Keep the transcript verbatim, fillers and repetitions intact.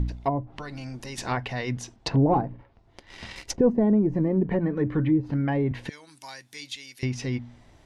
of bringing these arcades to life. Still Standing is an independently produced and made film by B G V C